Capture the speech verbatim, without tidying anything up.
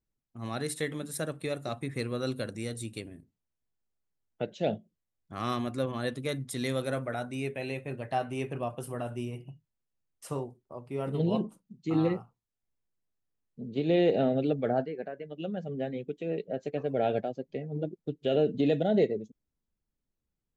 हमारे स्टेट में तो सर अब की बार काफी फेरबदल कर दिया जीके में। अच्छा। हाँ मतलब हमारे तो क्या जिले वगैरह बढ़ा दिए, पहले फिर घटा दिए, फिर वापस बढ़ा दिए। तो अब की बार तो मतलब बहुत। जिले हाँ जिले अ, मतलब बढ़ा दिए घटा दिए, मतलब मैं समझा नहीं कुछ, ऐसे कैसे बढ़ा घटा सकते हैं, मतलब कुछ ज्यादा जिले बना देते हैं?